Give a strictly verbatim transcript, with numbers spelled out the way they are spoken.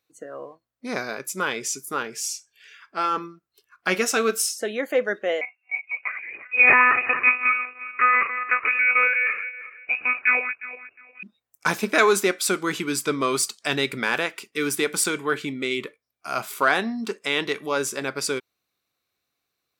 too. Yeah, it's nice. It's nice. Um, I guess I would... S- so your favorite bit... I think that was the episode where he was the most enigmatic. It was the episode where he made a friend, and it was an episode